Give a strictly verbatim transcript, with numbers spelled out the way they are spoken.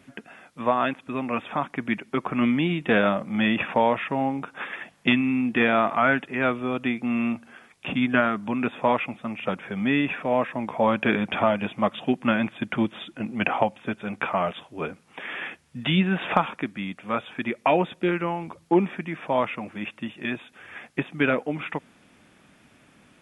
war insbesondere das Fachgebiet Ökonomie der Milchforschung in der altehrwürdigen Kieler Bundesforschungsanstalt für Milchforschung, heute Teil des Max-Rubner-Instituts mit Hauptsitz in Karlsruhe. Dieses Fachgebiet, was für die Ausbildung und für die Forschung wichtig ist, ist mit der Umstrukturierung